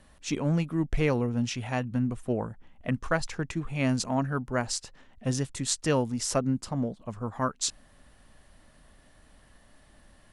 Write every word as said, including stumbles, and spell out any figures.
She only grew paler than she had been before, and pressed her two hands on her breast as if to still the sudden tumult of her heart.